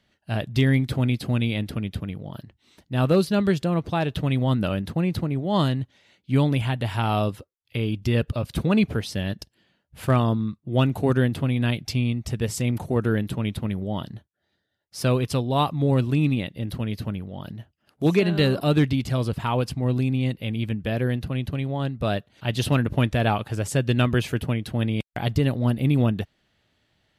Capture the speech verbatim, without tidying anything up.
uh, during twenty twenty and twenty twenty-one. Now, those numbers don't apply to twenty-one, though. In twenty twenty-one, you only had to have a dip of twenty percent from one quarter in twenty nineteen to the same quarter in twenty twenty-one. So it's a lot more lenient in twenty twenty-one. We'll get so, into other details of how it's more lenient and even better in twenty twenty-one, but I just wanted to point that out because I said the numbers for twenty twenty. I didn't want anyone to